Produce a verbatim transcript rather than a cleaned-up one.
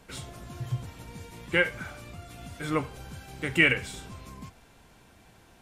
¿Qué es lo que quieres?